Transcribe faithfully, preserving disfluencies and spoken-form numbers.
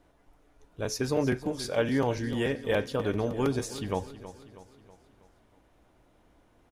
La saison des courses a lieu en juillet et attire de nombreux estivants.